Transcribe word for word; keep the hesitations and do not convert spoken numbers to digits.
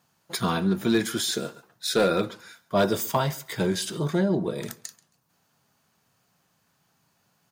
At one time the village was ser- served by the Fife Coast Railway.